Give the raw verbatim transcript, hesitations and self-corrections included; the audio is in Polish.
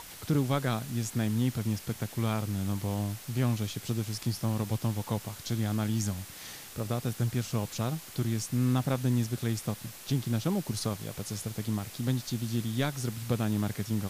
który, uwaga, jest najmniej pewnie spektakularny, no bo wiąże się przede wszystkim z tą robotą w okopach, czyli analizą, prawda? To jest ten pierwszy obszar, który jest naprawdę niezwykle istotny. Dzięki naszemu kursowi A P C Strategii Marki będziecie wiedzieli, jak zrobić badanie marketingowe.